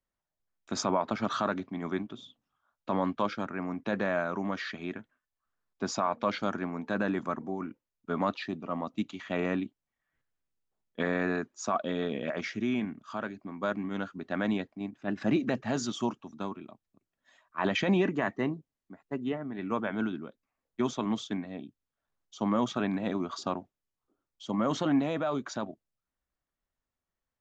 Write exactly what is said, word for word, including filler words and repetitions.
في سبعتاشر خرجت من يوفنتوس، تمنتاشر ريمونتادا روما الشهيرة، تسعتاشر ريمونتادا ليفربول بماتش دراماتيكي خيالي، آه، تسع- آه، عشرين خرجت من بايرن ميونخ ب تمانية اتنين. فالفريق ده اتهز صورته في دوري الأبطال. علشان يرجع تاني محتاج يعمل اللي هو بيعمله دلوقتي، يوصل نص النهائي، ثم يوصل النهائي ويخسره، ثم يوصل النهائي بقى ويكسبه.